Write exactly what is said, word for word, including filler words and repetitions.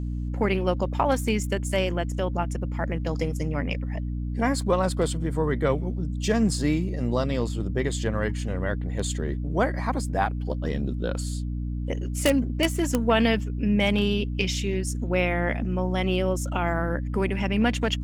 supporting local policies that say, let's build lots of apartment buildings in your neighborhood. Can I ask one last question before we go? Gen Z and millennials are the biggest generation in American history. Where, how does that play into this? So this is one of many issues where millennials are going to have a much, much